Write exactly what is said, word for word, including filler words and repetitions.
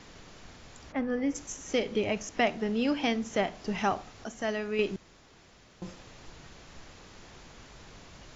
Analysts said they expect the new handset to help accelerate growth.